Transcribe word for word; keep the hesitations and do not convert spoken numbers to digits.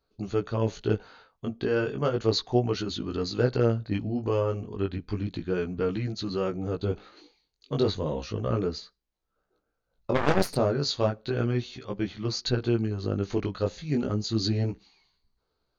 verkaufte und der immer etwas Komisches über das Wetter, die U-Bahn oder die Politiker in Berlin zu sagen hatte, und das war auch schon alles. Aber eines Tages fragte er mich, ob ich Lust hätte, mir seine Fotografien anzusehen,